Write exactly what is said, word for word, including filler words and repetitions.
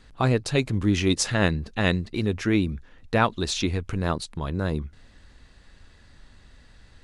I had taken Brigitte's hand, and, in a dream, doubtless she had pronounced my name.